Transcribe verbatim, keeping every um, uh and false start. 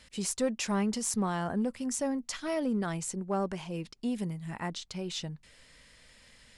She stood trying to smile and looking so entirely nice and well-behaved even in her agitation.